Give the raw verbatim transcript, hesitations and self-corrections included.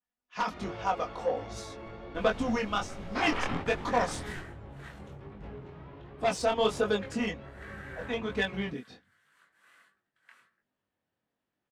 have to have a cause. Number two, we must meet the cost. First Samuel seventeen. I think we can read it.